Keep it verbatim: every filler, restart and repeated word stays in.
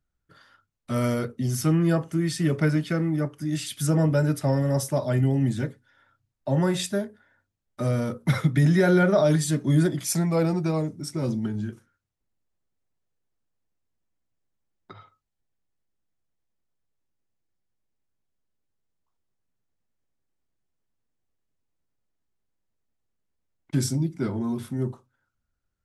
Ee, insanın yaptığı işi yapay zekanın yaptığı iş hiçbir zaman bence tamamen asla aynı olmayacak. Ama işte e, belli yerlerde ayrışacak. O yüzden ikisinin de aynı anda devam etmesi lazım bence. Kesinlikle ona lafım yok.